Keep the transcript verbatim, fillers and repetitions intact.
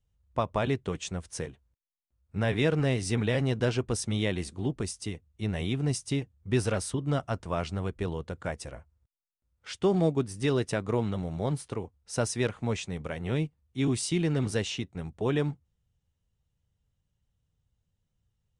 Попали точно в цель. Наверное, земляне даже посмеялись глупости и наивности безрассудно отважного пилота катера. Что могут сделать огромному монстру со сверхмощной броней и усиленным защитным полем?